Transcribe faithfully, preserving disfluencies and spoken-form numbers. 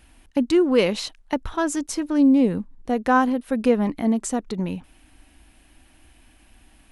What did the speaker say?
I do wish I positively knew that God had forgiven and accepted me.